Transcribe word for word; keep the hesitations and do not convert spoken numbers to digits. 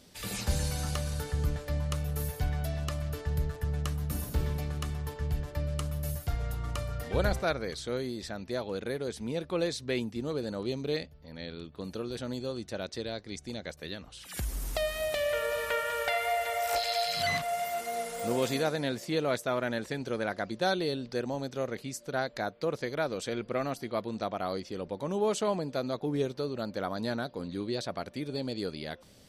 Buenas tardes, soy Santiago Herrero, es miércoles veintinueve de noviembre, en el control de sonido dicharachera Cristina Castellanos. Nubosidad en el cielo a esta hora en el centro de la capital y el termómetro registra catorce grados. El pronóstico apunta para hoy cielo poco nuboso, aumentando a cubierto durante la mañana con lluvias a partir de mediodía.